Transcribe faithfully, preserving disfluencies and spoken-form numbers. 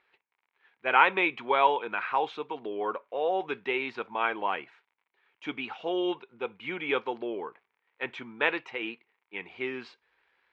that I may dwell in the house of the Lord all the days of my life, to behold the beauty of the Lord, and to meditate in his